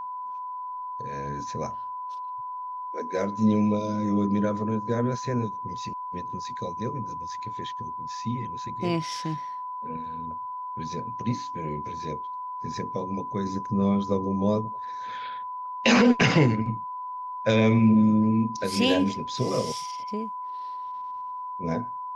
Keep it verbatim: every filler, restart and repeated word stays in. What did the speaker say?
Eh, sei lá, o Edgar tinha uma. Eu admirava no Edgar a cena de conhecimento musical dele, da música fez que eu conhecia, não sei o quê. É, sim. Eh, por exemplo, por isso, eh, por exemplo, tem sempre alguma coisa que nós, de algum modo, hum, Sim, admiramos na pessoa, sim. não é?